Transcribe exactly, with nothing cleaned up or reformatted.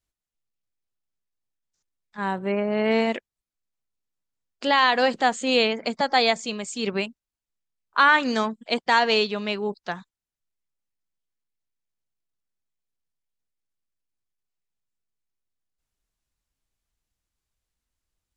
A ver, claro, esta sí es, esta talla sí me sirve. Ay, no, está bello, me gusta.